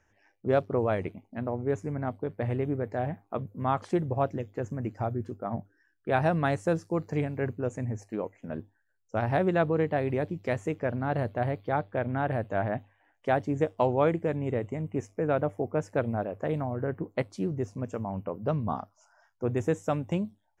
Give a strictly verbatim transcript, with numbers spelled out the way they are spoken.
We are providing. And obviously मैंने आपको पहले भी बताया है, अब मार्कशीट बहुत लेक्चर्स में दिखा भी चुका हूँ कि I have my self score three hundred plus in history optional. So I have elaborate idea कि कैसे करना रहता है, क्या करना रहता है, क्या चीज़ें अवॉइड करनी रहती हैं, किस पे ज़्यादा फोकस करना रहता है in order to achieve this much amount of the marks. तो दिस इज समथिंग